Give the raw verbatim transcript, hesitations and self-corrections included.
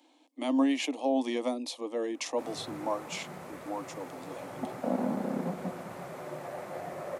Memory should hold the events of a very troublesome march with more troubles ahead.